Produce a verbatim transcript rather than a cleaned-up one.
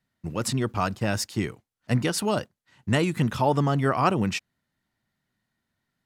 what's in your podcast queue. And guess what? Now you can call them on your auto insurance.